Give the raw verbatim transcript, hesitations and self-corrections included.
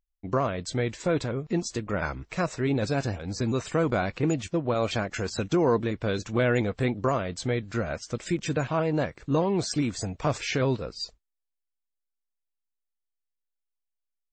Bridesmaid photo, Instagram. Katharina Zeta-Jones in the throwback image. The Welsh actress adorably posed wearing a pink bridesmaid dress that featured a high neck, long sleeves and puff shoulders.